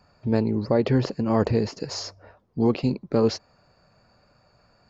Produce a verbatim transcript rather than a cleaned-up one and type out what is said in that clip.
many writers and artists working both